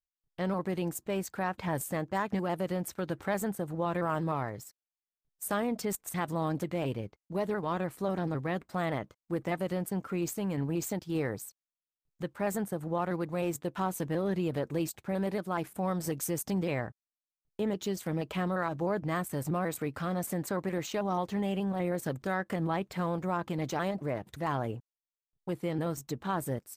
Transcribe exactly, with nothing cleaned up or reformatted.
An orbiting spacecraft has sent back new evidence for the presence of water on Mars. Scientists have long debated whether water flowed on the red planet, with evidence increasing in recent years. The presence of water would raise the possibility of at least primitive life forms existing there. Images from a camera aboard NASA's Mars Reconnaissance Orbiter show alternating layers of dark and light-toned rock in a giant rift valley. Within those deposits,